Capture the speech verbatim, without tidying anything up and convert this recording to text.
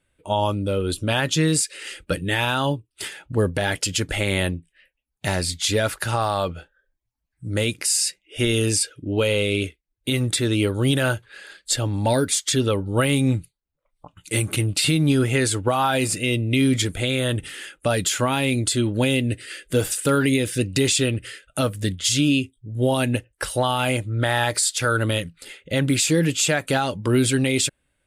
on those matches. But now we're back to Japan as Jeff Cobb makes his way into the arena to march to the ring and continue his rise in New Japan by trying to win the thirtieth edition of the G one Climax tournament. And be sure to check out Bruiser Nation